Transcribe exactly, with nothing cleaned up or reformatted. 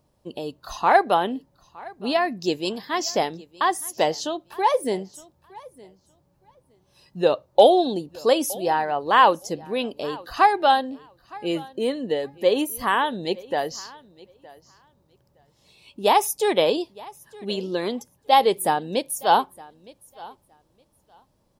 a carbon, we are giving Hashem a special present. The only place we are allowed to bring a carbon is in the Beis HaMikdash. Yesterday, we learned that it's a mitzvah